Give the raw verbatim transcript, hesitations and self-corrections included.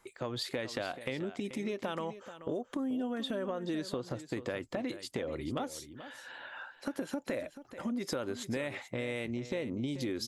株式会社 エヌティーティー データのオープンイノベーションエヴァンジェリストをさせていただいたりしております。さてさて、本日はですね、えー、にせんにじゅう